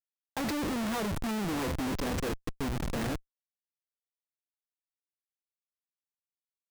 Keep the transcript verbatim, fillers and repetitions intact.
I don't know how to find the working desert, he said.